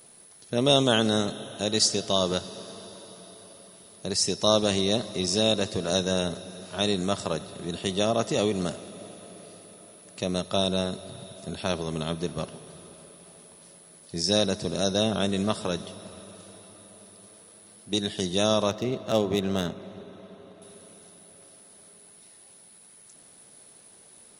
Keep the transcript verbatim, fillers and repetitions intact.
فما معنى الاستطابة؟ الاستطابة هي إزالة الأذى عن المخرج بالحجارة أو الماء، كما قال الحافظ بن عبد البر: إزالة الأذى عن المخرج بالحجارة أو بالماء.